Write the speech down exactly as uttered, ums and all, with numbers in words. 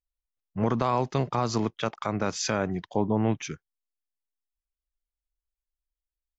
Мурда алтын казылып жатканда цианид колдонулчу.